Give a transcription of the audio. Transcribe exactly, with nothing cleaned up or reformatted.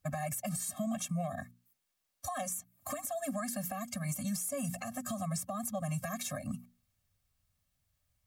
bags, and so much more. Plus, Quince only works with factories that use safe, ethical, and responsible manufacturing.